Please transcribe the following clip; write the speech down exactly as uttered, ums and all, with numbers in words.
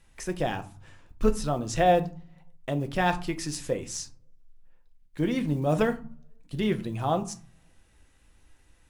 the calf, puts it on his head, and the calf kicks his face. "Good evening, Mother." "Good evening, Hans."